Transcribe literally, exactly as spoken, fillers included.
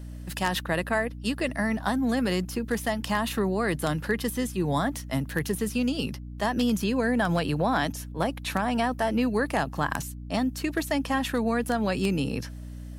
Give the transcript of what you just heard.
With Cash Credit Card, you can earn unlimited two percent cash rewards on purchases you want and purchases you need. That means you earn on what you want, like trying out that new workout class, and two percent cash rewards on what you need.